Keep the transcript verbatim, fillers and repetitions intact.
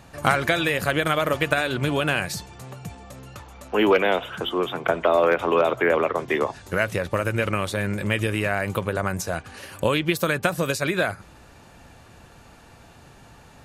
Alcalde Javier Navarro, ¿qué tal? Muy buenas. Muy buenas, Jesús, encantado de saludarte y de hablar contigo. Gracias por atendernos en Mediodía en COPE La Mancha. Hoy pistoletazo de salida.